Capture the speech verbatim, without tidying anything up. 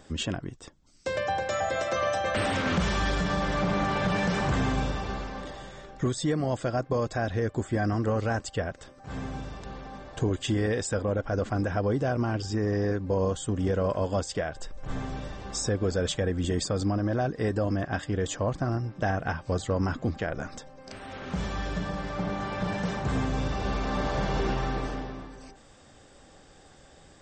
میشنوید. روسیه موافقت با طرح کوفی عنان را رد کرد. ترکیه استقرار پدافند هوایی در مرز با سوریه را آغاز کرد. سه گزارشگر ویژه سازمان ملل اعدام اخیر چهار تن در اهواز را محکوم کردند.